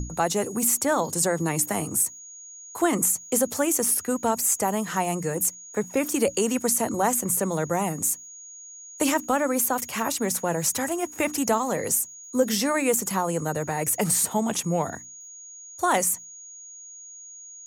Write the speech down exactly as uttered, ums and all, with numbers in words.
budget, we still deserve nice things. Quince is a place to scoop up stunning high-end goods for fifty to eighty percent less than similar brands. They have buttery soft cashmere sweaters starting at fifty dollars, luxurious Italian leather bags, and so much more. Plus,